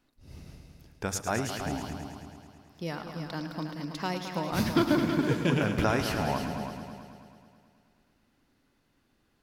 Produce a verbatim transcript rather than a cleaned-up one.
Das Eichhorn. Ja, und dann kommt ein Teichhorn. Und ein Bleichhorn.